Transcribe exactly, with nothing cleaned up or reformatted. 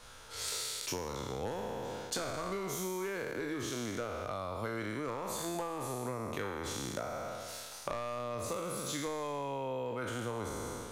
좋아요. 자, 박명수의 라디오쇼입니다. 아, 화요일이고요. 생방송으로 함께하고 계십니다. 아, 서비스 직업에 종사하고 있습니다.